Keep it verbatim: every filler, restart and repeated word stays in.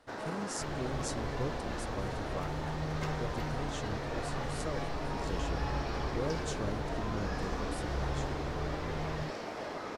Case gains importance by the fact that the patient is himself a physician, well trained in mental observation.